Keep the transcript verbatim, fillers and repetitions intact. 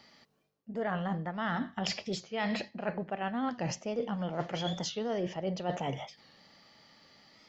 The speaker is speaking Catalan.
Durant l'endemà, els cristians recuperaren el castell amb la representació de diferents batalles.